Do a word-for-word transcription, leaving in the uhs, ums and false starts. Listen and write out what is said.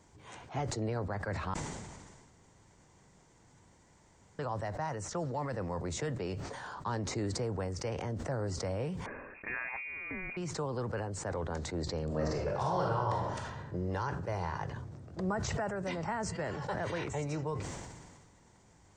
Head to near record high. All that bad. It's still warmer than where we should be on Tuesday, Wednesday, and Thursday. Be still a little bit unsettled on Tuesday and Wednesday, but all in all, not bad. Much better than it has been, at least. And you will